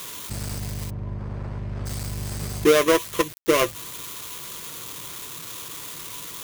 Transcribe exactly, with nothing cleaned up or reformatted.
They are not concerned.